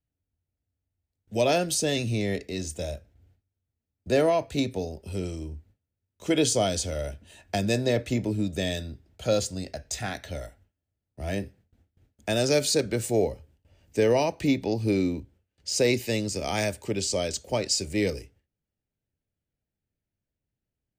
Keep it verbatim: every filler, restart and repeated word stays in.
What I am saying here is that there are people who criticize her, and then there are people who then personally attack her, right? And as I've said before, there are people who say things that I have criticized quite severely.